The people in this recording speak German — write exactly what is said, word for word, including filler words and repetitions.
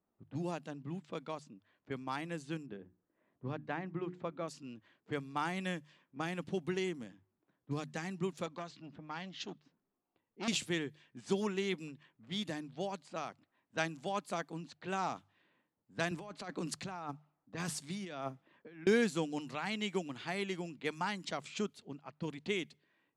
Du hast dein Blut vergossen für meine Sünde. Du hast dein Blut vergossen für meine, meine Probleme. Du hast dein Blut vergossen für meinen Schutz. Ich will so leben, wie dein Wort sagt. Sein Wort sagt uns klar. Sein Wort sagt uns klar, dass wir Lösung und Reinigung und Heiligung, Gemeinschaft, Schutz und Autorität